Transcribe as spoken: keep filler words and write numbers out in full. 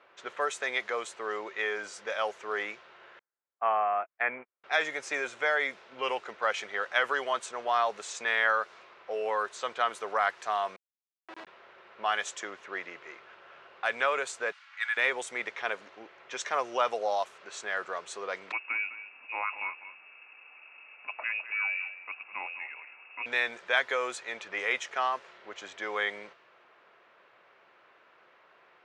The first thing it goes through is the L three. Uh, and as you can see, there's very little compression here. Every once in a while, the snare or sometimes the rack tom minus two, three D B. I noticed that it enables me to kind of just kind of level off the snare drum so that I can. And then that goes into the H comp, which is doing